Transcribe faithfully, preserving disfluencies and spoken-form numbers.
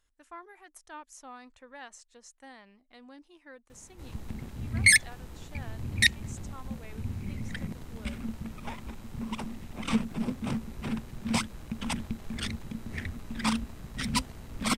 The farmer had stopped sawing to rest just then, and when he heard the singing, he rushed out of the shed and chased Tom away with a big stick of wood.